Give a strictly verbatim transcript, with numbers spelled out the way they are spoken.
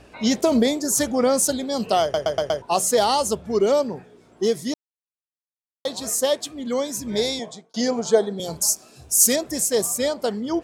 e também de segurança alimentar. A Ceasa, por ano, evita mais de sete milhões e meio de quilos de alimentos, cento e sessenta mil